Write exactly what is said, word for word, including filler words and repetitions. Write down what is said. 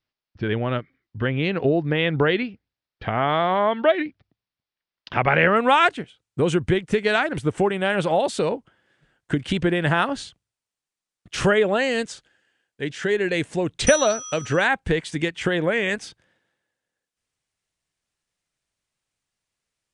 Do they want to bring in old man Brady? Tom Brady. How about Aaron Rodgers? Those are big-ticket items. The 49ers also could keep it in-house. Trey Lance, they traded a flotilla of draft picks to get Trey Lance.